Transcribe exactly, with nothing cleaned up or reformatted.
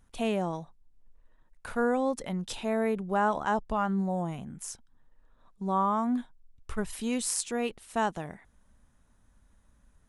Tail, curled and carried well up on loins. Long, profuse straight feather.